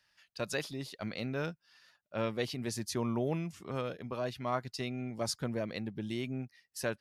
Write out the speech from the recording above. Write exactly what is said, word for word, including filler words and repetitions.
tatsächlich am Ende, äh, welche Investitionen lohnen äh, im Bereich Marketing, was können wir am Ende belegen, ist halt